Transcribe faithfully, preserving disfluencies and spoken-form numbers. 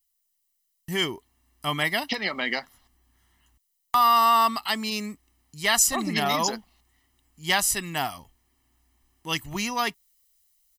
Who? Omega? Kenny Omega. Um, I mean, yes and no. Yes and no. Like, we like